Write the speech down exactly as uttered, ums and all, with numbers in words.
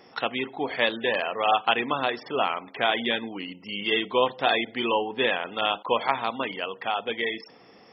khabiir ku xeel dheer arrimaha islaamka ayaan weydiiyay goorta ay bilowdeen kooxaha mayalka adag